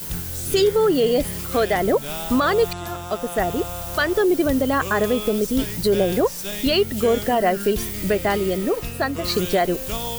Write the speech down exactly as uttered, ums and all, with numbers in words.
COAS హోదాలో మానెక్ షా ఒకసారి పంతొమ్మిది వందల అరవై తొమ్మిది జూలైలో ఎయిట్ గోర్ఖా రైఫిల్స్ బెటాలియన్ను సందర్శించారు.